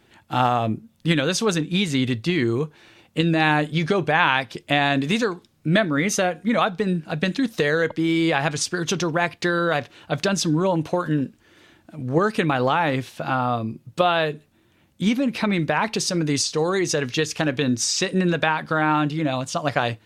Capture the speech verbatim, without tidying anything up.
Um, you know, this wasn't easy to do in that you go back and these are memories that, you know, I've been, I've been through therapy. I have a spiritual director. I've, I've done some real important work in my life. Um, but even coming back to some of these stories that have just kind of been sitting in the background, you know, it's not like I